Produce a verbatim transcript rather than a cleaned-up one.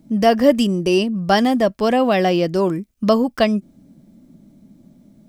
ದಘದಿಂಡೆ ಬನದ ಪೊರವಳಯದೊಳ್ ಬಹುಕಂಠ್